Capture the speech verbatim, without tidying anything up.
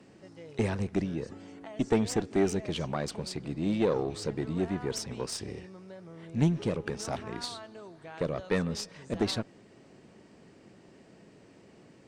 é alegria, e tenho certeza que jamais conseguiria ou saberia viver sem você. Nem quero pensar nisso. Quero apenas é deixar